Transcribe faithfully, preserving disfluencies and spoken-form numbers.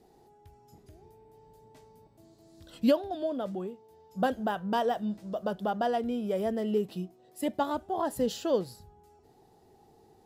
Yango mona boy, ba ba ba ba ba balani yaya na leki, c'est par rapport à ces choses.